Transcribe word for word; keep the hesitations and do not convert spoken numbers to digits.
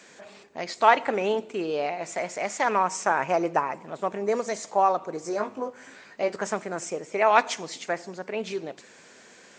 Historicamente, essa, essa é a nossa realidade. Nós não aprendemos na escola, por exemplo, a educação financeira. Seria ótimo se tivéssemos aprendido, né?